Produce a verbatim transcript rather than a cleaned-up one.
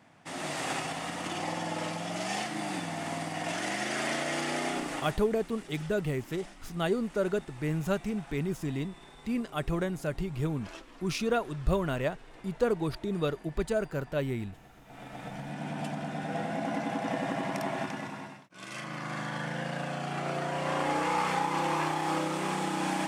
आठवड्यातून एकदा घ्यायचे स्नायूंतर्गत बेन्झाथीन पेनिसिलिन तीन आठवड्यांसाठी घेऊन उशिरा उद्भवणाऱ्या इतर गोष्टींवर उपचार करता येईल.